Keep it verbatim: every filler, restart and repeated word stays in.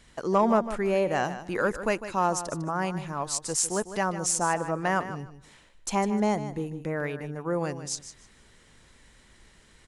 At Loma Prieta, the earthquake caused a mine house to slip down the side of a mountain, ten men being buried in the ruins.